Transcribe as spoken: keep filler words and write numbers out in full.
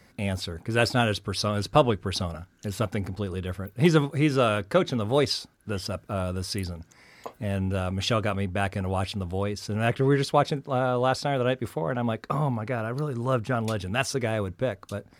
answer because that's not his persona. His public persona is something completely different. He's a he's a coach in The Voice this uh, this season, and uh, Michelle got me back into watching The Voice. And after we were just watching uh, last night or the night before, and I'm like, oh my god, I really love John Legend. That's the guy I would pick. But